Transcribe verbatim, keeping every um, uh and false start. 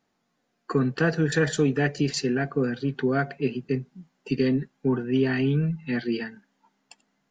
Kontatu ezazu idatziz zelako errituak egiten diren Urdiain herrian.